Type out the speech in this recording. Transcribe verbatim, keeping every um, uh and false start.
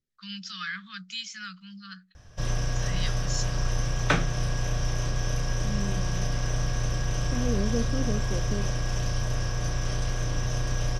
工作，然后低薪的工作自己也不喜欢。嗯，但是有一些生活所迫。